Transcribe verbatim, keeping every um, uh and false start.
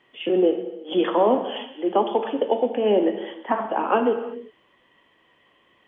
mentionné l'Iran, les entreprises européennes tardent à investir